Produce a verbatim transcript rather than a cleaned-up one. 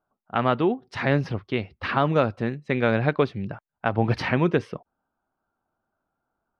아마도 자연스럽게 다음과 같은 생각을 할 것입니다. 아, 뭔가 잘못됐어.